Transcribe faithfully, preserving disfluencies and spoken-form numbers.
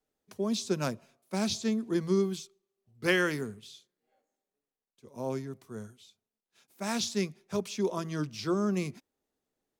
points tonight. Fasting removes barriers to all your prayers. Fasting helps you on your journey